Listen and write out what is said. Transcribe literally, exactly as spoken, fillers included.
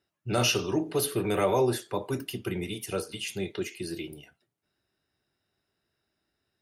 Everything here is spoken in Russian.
Наша группа сформировалась в попытке примирить различные точки зрения.